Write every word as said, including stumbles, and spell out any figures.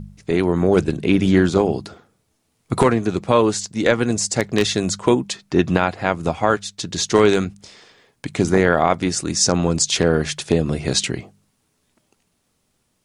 They were more than eighty years old. According to the Post, the evidence technicians, quote, did not have the heart to destroy them because they are obviously someone's cherished family history.